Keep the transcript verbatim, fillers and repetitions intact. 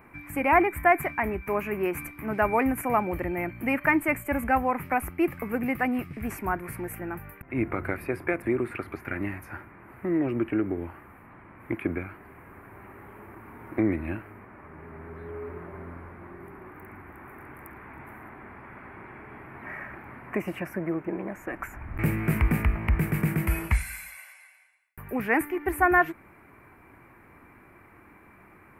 В сериале, кстати, они тоже есть, но довольно целомудренные. Да и в контексте разговоров про СПИД выглядят они весьма двусмысленно. И пока все спят, вирус распространяется. Он может быть у любого. У тебя. У меня. Ты сейчас убил для меня секс. У женских персонажей